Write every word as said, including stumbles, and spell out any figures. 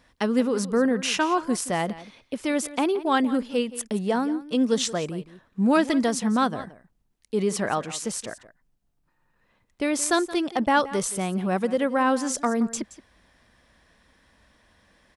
I believe it was Bernard Shaw who said, if there is anyone who hates a young English lady more than does her mother, it is her elder sister. There is something about this saying, however, that arouses our antipathy.